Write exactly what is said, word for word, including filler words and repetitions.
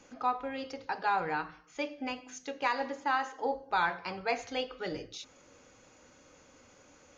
Incorporated Agaura sit next to Calabasas Oak Park and Westlake Village.